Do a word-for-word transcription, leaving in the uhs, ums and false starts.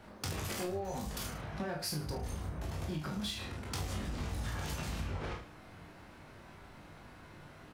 おお、早くするといいかもしれない。